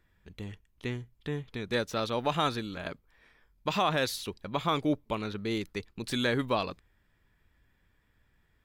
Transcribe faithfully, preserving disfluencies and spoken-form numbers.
Tiedätkö, se on vähän silleen, vähän hessu ja vähän kuppanen se biitti, mut silleen hyvällä.